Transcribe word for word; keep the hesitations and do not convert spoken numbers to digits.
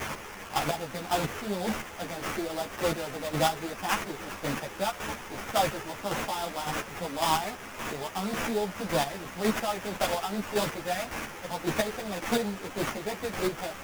Uh, that has been unsealed against the alleged of the Benghazi attack. This has been picked up. These charges were first filed last July. They were unsealed today. The three charges that were unsealed today, they will be facing, they could, if they're convicted, lead to